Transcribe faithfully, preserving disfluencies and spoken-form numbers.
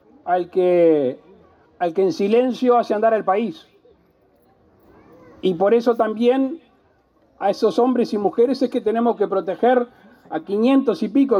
al que, al que en silencio hace andar al país. Y por eso también a esos hombres y mujeres es que tenemos que proteger a quinientos y pico